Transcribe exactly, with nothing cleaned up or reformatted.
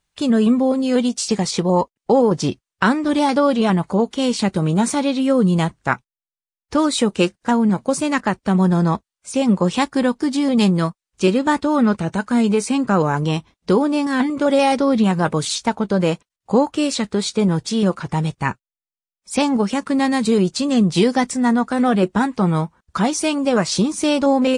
期の陰謀により父が死亡、王子、アンドレア・ドーリアの後継者とみなされるようになった。当初結果を残せなかったものの、せんごひゃくろくじゅうねんのジェルバ島の戦いで戦果を挙げ、同年アンドレア・ドーリアが没したことで、後継者としての地位を固めた。せんごひゃくななじゅういちねんじゅうがつなのかのレパントの海戦では新生同盟